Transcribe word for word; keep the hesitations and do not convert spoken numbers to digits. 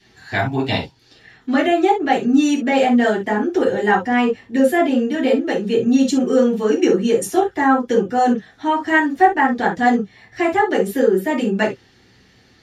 khám mỗi ngày. Mới đây nhất, bệnh nhi bê en tám tuổi ở Lào Cai được gia đình đưa đến Bệnh viện Nhi Trung ương với biểu hiện sốt cao từng cơn, ho khan, phát ban toàn thân. Khai thác bệnh sử gia đình bệnh